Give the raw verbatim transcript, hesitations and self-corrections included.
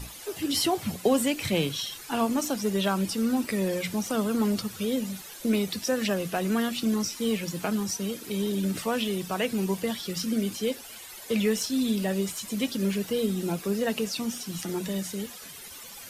Impulsion pour oser créer. Alors moi, ça faisait déjà un petit moment que je pensais à ouvrir mon entreprise, mais toute seule, j'avais pas les moyens financiers, je n'osais pas me lancer. Et une fois, j'ai parlé avec mon beau-père qui est aussi du métier, et lui aussi, il avait cette idée qui me jetait et il m'a posé la question si ça m'intéressait.